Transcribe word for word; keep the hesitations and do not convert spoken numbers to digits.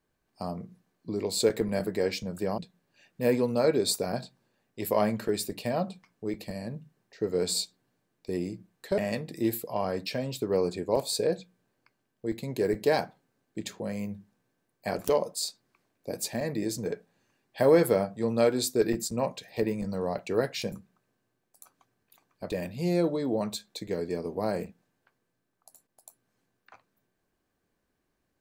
um, little circumnavigation of the island. Now you'll notice that if I increase the count, we can traverse the curve. And if I change the relative offset, we can get a gap between our dots. That's handy, isn't it? However, you'll notice that it's not heading in the right direction. Now down here, we want to go the other way.